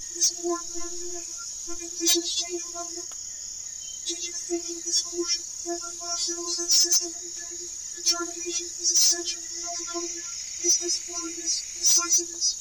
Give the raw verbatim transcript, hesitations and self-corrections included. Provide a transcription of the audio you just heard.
This